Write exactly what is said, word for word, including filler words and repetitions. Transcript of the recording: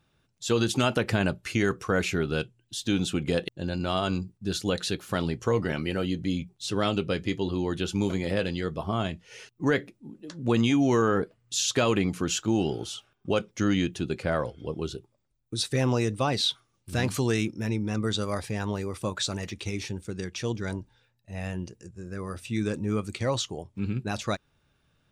So it's not the kind of peer pressure that students would get in a non-dyslexic friendly program. You know, you'd be surrounded by people who are just moving ahead and you're behind. Rick, when you were scouting for schools, what drew you to the Carroll? What was it? It was family advice. Mm-hmm. Thankfully, many members of our family were focused on education for their children, and there were a few that knew of the Carroll School. Mm-hmm. That's right.